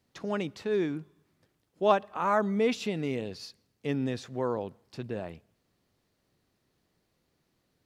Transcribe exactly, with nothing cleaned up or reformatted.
twenty-two what our mission is in this world today.